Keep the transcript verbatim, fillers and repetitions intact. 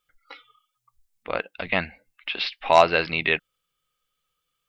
But again, just pause as needed.